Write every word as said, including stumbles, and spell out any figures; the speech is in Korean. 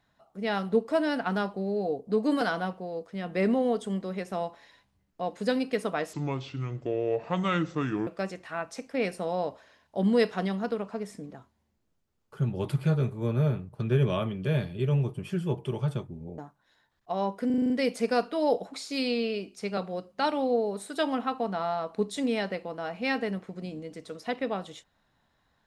그냥 녹화는 안 하고, 녹음은 안 하고, 그냥 메모 정도 해서, 어, 부장님께서 말씀하시는 거 하나에서 열 가지 다 체크해서 업무에 반영하도록 하겠습니다. 그럼 뭐 어떻게 하든 그거는 건드릴 마음인데 이런 거 좀 실수 없도록 하자고. 어, 근데 제가 또 혹시 제가 뭐 따로 수정을 하거나 보충해야 되거나 해야 되는 부분이 있는지 좀 살펴봐 주시고.